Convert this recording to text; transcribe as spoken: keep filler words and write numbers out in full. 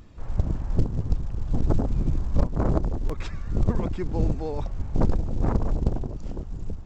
Rocky Balboa.